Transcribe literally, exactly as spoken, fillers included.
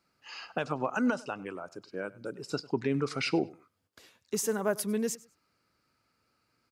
einfach woanders lang geleitet werden, dann ist das Problem nur verschoben. Ist denn aber zumindest